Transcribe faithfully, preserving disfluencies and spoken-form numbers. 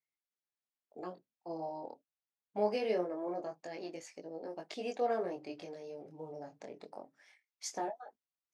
なんか、もげるようなものだったらいいですけど、なんか切り取らないといけないようなものだったりとかしたら